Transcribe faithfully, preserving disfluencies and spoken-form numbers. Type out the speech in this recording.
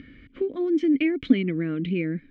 Who owns an airplane around here?